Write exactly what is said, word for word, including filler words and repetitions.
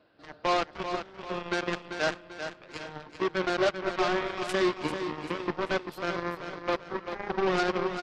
شيء منه نفسا